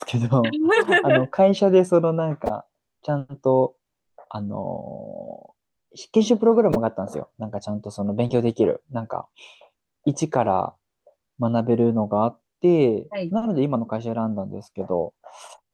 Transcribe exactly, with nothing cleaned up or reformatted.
けど、あの会社でそのなんかちゃんとあのー、研修プログラムがあったんですよ。なんかちゃんとその勉強できるなんか一から学べるのがあって、はい、なので今の会社選んだんですけど、